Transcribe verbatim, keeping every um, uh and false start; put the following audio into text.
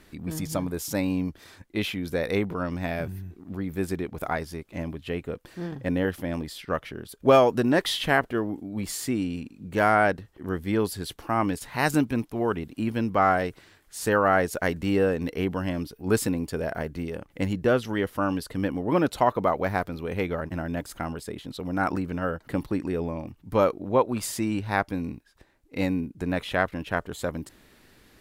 We mm-hmm. see some of the same issues that Abraham have mm-hmm. revisited with Isaac and with Jacob mm. and their family structures. Well, the next chapter we see God reveals his promise hasn't been thwarted even by Sarai's idea and Abraham's listening to that idea. And he does reaffirm his commitment. We're going to talk about what happens with Hagar in our next conversation, so we're not leaving her completely alone. But what we see happen in the next chapter, in chapter seventeen,